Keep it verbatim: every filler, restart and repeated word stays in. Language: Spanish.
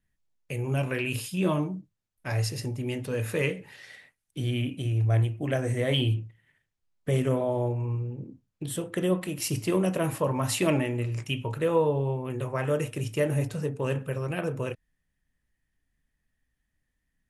en una religión a ese sentimiento de fe y, y manipula desde ahí. Pero mm, yo creo que existió una transformación en el tipo, creo en los valores cristianos estos de poder perdonar, de poder